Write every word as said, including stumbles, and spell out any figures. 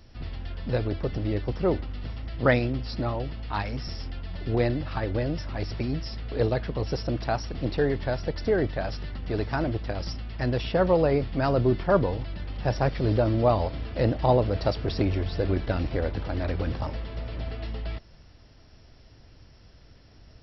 that we put the vehicle through. Rain, snow, ice, wind, high winds, high speeds, electrical system test, interior test, exterior test, fuel economy test. And the Chevrolet Malibu Turbo has actually done well in all of the test procedures that we've done here at the Climatic Wind Tunnel.